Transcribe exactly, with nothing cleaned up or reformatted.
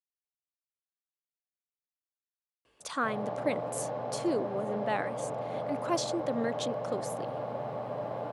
Time the prince, too, was embarrassed, and questioned the merchant closely.